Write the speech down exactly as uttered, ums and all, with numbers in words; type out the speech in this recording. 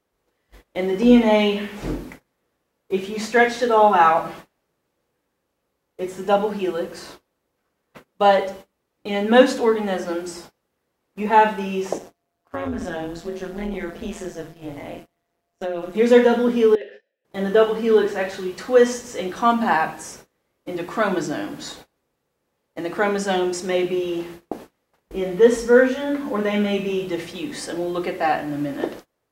And the D N A, if you stretched it all out, it's the double helix. But in most organisms, you have these chromosomes, which are linear pieces of D N A. So here's our double helix, and the double helix actually twists and compacts into chromosomes. And the chromosomes may be in this version, or they may be diffuse, and we'll look at that in a minute.